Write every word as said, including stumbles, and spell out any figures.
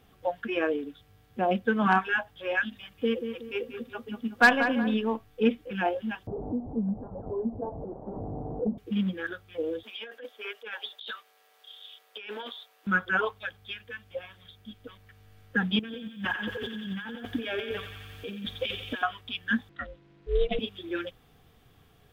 con criaderos. O sea, esto nos habla realmente de que nuestro principal enemigo es la alimentación. Eliminar los criaderos. El señor presidente ha dicho que hemos matado cualquier cantidad de mosquitos. También eliminar, eliminar los criaderos es el Estado que nace.